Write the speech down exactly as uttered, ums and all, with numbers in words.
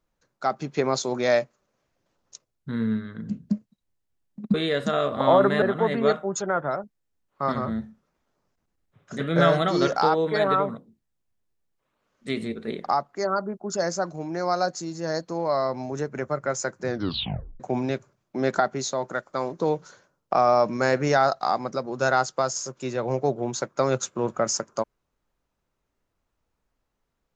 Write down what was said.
काफी फेमस हो गया है। हम्म कोई ऐसा अ, और मैं मेरे था ना को एक भी ये बार। पूछना था। हाँ हम्म हाँ। हम्म जब भी मैं अ, आऊंगा ना कि उधर तो आपके मैं यहाँ जरूर। जी जी बताइए। आपके यहाँ भी कुछ ऐसा घूमने वाला चीज है तो अ, मुझे प्रेफर कर सकते हैं। जैसे घूमने में काफी शौक रखता हूँ तो अ, मैं भी आ, आ, मतलब उधर आसपास की जगहों को घूम सकता हूँ, एक्सप्लोर कर सकता हूँ।